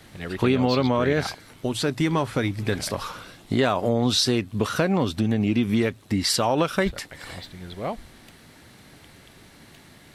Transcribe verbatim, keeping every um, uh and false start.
Goeiemôre Marius. Ons het tema vir hierdie Dinsdag. Ja, ons het begin, ons doen in hierdie week die saligheid.